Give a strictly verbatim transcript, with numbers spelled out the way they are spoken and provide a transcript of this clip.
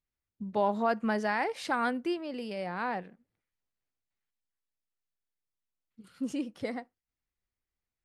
बहुत मजा है, शांति मिली है यार। ठीक है।